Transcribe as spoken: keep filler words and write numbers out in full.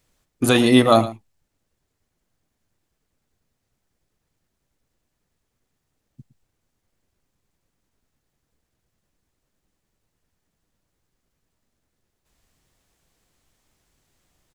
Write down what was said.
زي ايه بقى؟